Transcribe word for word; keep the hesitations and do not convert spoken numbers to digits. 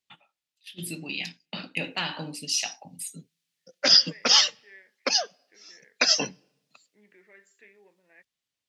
数字不一样，有大公司小公司。对，就是就是你比如说对于我们来